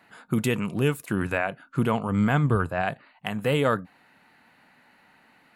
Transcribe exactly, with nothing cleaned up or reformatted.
who didn't live through that, who don't remember that, and they are